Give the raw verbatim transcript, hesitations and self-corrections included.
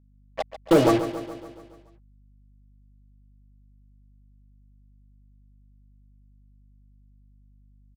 动吗？